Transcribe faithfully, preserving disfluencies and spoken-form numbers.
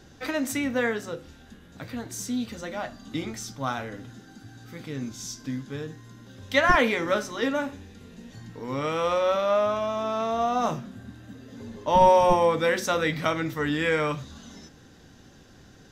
I couldn't see there's a... I couldn't see because I got ink splattered. Freaking stupid. Get out of here, Rosalina! Whoa! Oh, there's something coming for you.